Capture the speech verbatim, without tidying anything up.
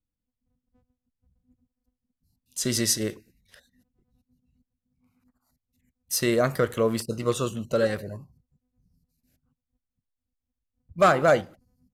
Sì, sì, sì. Sì, anche perché l'ho vista tipo solo sul telefono. Vai, vai.